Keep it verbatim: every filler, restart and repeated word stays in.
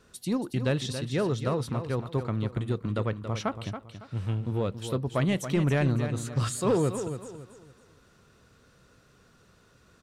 Стил, и дальше сидел и ждал, и смотрел, кто ко мне придет надавать по шапке, вот, чтобы понять, с кем реально надо согласовываться.